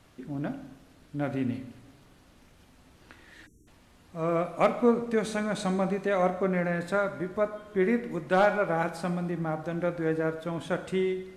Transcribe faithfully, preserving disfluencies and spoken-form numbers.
हुन नदिने। अर्को त्योसँग सम्बन्धित अर्को निर्णय छ विपद पीडित उद्धार र राहत सम्बन्धी मापदण्ड दुई हजार चौसठी